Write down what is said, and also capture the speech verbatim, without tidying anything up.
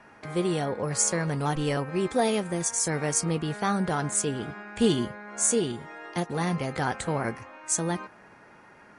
Video or sermon audio replay of this service may be found on c p c atlanta dot org. Select